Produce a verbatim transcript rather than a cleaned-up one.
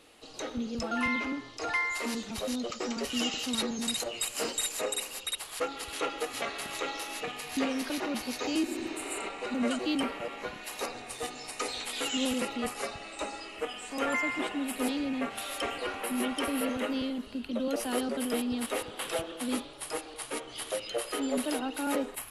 Ini warna ini. Ini hasilnya sesuatu sama. ये uncle को देखते लेकिन ये होती है और ऐसा कुछ मुझे तो नहीं लेना है, मेरे को कोई ज़रूरत नहीं है क्योंकि डोर सारे ओपन रहेंगे अब। अभी ये अंकल आ कहाँ है?